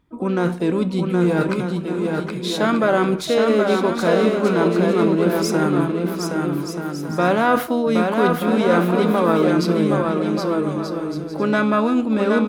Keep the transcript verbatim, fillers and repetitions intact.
Kuna theluji juu yake. Shamba la mchele liko karibu na mlima mrefu sana. Barafu iko juu ya mlima wa Rwenzori. Kuna mawingu meupe